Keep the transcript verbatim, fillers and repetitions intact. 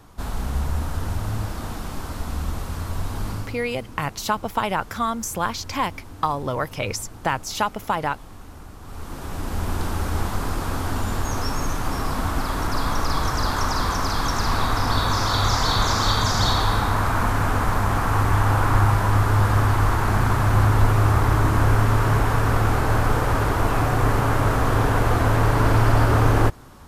Period at shopify.com slash tech, all lowercase. That's Shopify dot com.